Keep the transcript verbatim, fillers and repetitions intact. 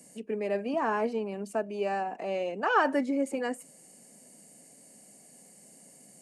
de primeira viagem, eu não sabia, eh, nada de recém-nascido.